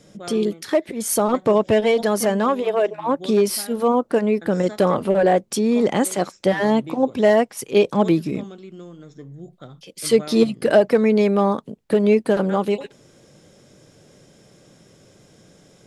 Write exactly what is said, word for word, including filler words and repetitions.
est très puissant pour opérer dans un environnement qui est souvent connu comme étant volatile, incertain, complexe et ambigu, ce qui est communément connu comme l'environnement.